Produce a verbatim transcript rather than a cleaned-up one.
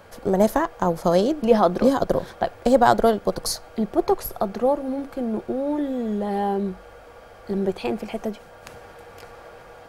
منافع او فوائد ليها اضرار ليها اضرار طيب ايه بقى اضرار البوتوكس؟ البوتوكس اضراره ممكن نقول لما بيتحقن في الحته دي